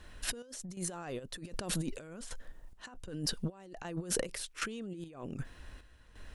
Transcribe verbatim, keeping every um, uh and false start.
first desire to get off the earth happened while I was extremely young.